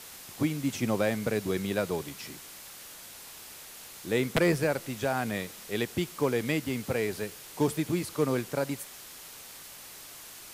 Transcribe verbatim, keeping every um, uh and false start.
quindici novembre duemiladodici. Le imprese artigiane e le piccole e medie imprese costituiscono il tradizionale